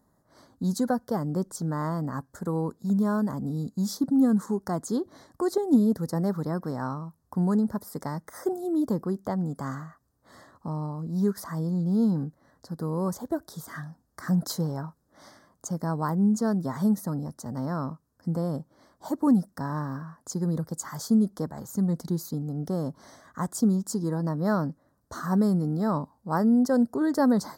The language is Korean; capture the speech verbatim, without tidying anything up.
이 주밖에 안 됐지만 앞으로 이 년 아니 이십 년 후까지 꾸준히 도전해 보려고요. 굿모닝 팝스가 큰 힘이 되고 있답니다. 어, 이육사일 님, 저도 새벽 기상 강추해요. 제가 완전 야행성이었잖아요. 근데 해보니까 지금 이렇게 자신 있게 말씀을 드릴 수 있는 게 아침 일찍 일어나면 밤에는요 완전 꿀잠을 잘